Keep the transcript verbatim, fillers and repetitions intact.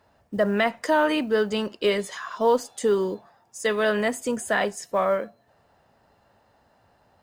The McCallie Building is host to several nesting sites for